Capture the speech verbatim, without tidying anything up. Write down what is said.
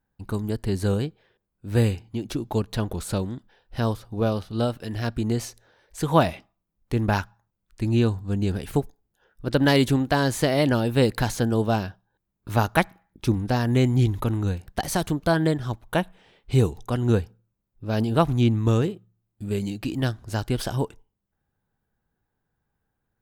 công nhất thế giới về những trụ cột trong cuộc sống: health, wealth, love and happiness, sức khỏe, tiền bạc, tình yêu và niềm hạnh phúc. Và tập này thì chúng ta sẽ nói về Casanova và cách chúng ta nên nhìn con người. Tại sao chúng ta nên học cách hiểu con người và những góc nhìn mới về những kỹ năng giao tiếp xã hội.